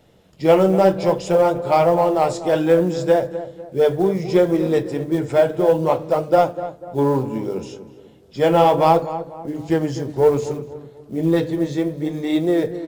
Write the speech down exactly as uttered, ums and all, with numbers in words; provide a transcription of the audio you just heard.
Canından çok seven kahraman askerlerimizle ve bu yüce milletin bir ferdi olmaktan da gurur duyuyoruz. Cenab-ı Hak ülkemizi korusun, milletimizin birliğini